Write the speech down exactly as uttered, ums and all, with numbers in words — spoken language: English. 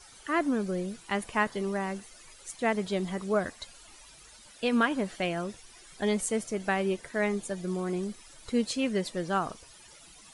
Admirably as Captain Ragg's stratagem had worked, it might have failed, unassisted by the occurrence of the morning, to achieve this result.